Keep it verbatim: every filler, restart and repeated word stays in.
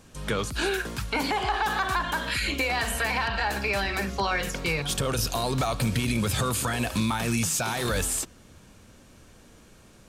goes. Yes, I had that feeling with Florence Pugh. She told us all about competing with her friend Miley Cyrus.